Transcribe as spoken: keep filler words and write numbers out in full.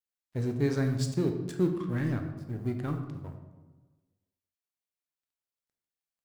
As it is, I'm still too cramped to be comfortable.